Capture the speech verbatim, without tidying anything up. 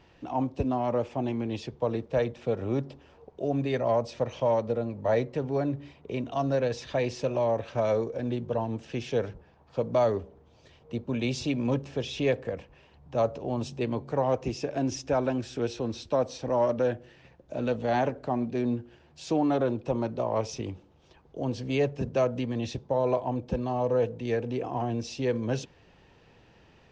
amptenare van die munisipaliteit verhoed om die raadsvergadering by te woon en ander is gijslaar gehou in die Bram Fischer gebou. Die polisie moet verseker dat ons demokratiese instellings soos ons stadsrade hulle werk kan doen sonder intimidasie. Ons weet dat die munisipale amptenare deur die A N C mis